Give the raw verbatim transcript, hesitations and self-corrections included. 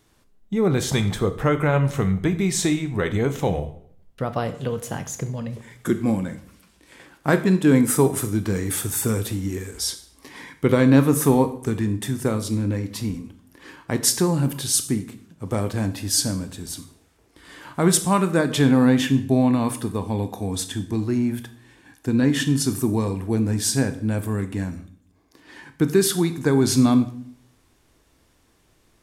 You are listening to a programme from B B C Radio four. Rabbi Lord Sachs, good morning. Good morning. I've been doing Thought for the Day for thirty years, but I never thought that in two thousand eighteen I'd still have to speak about anti-Semitism. I was part of that generation born after the Holocaust who believed the nations of the world when they said never again. But this week there was an un-